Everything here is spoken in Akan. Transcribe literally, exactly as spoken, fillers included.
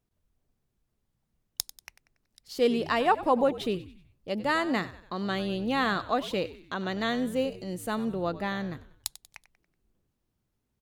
Shelly Ayokobotwe, ye Ghana, Omanyenya, Oshe, Amananze, Nsamdo wa Ghana.